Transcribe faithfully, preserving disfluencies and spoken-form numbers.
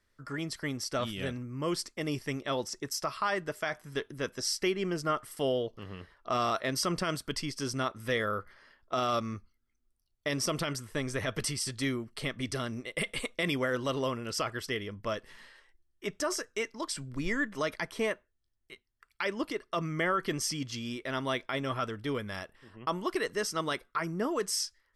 green screen stuff yep. than most anything else. It's to hide the fact that the, that the stadium is not full, mm-hmm. uh, and sometimes Batista's not there, um, and sometimes the things they have Batista do can't be done anywhere, let alone in a soccer stadium. But it doesn't. It looks weird. Like I can't. I look at American C G and I'm like, I know how they're doing that. Mm-hmm. I'm looking at this and I'm like, I know it's